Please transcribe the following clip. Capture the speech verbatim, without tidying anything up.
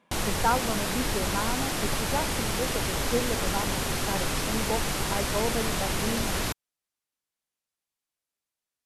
che salvano vite umane e ci piazza invece per quelle che vanno a portare cibo ai poveri bambini